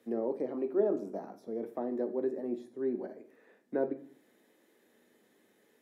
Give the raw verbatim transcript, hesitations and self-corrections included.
No, okay, how many grams is that? So I got to find out what does N H three weigh. Now,